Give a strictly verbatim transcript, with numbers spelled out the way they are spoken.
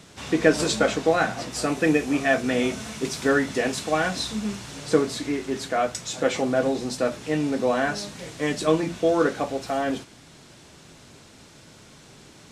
Because it's a special glass. It's something that we have made. It's very dense glass, mm-hmm. so it's it, it's got special metals and stuff in the glass, and it's only poured a couple times.